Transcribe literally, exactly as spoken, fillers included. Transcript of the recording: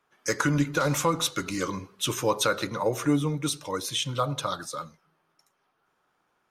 Er kündigte ein Volksbegehren zur vorzeitigen Auflösung des preußischen Landtages an.